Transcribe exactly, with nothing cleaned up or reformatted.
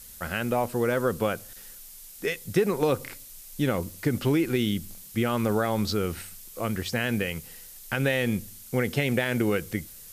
a handoff or whatever, but it didn't look, you know, completely beyond the realms of understanding. And then when it came down to it, the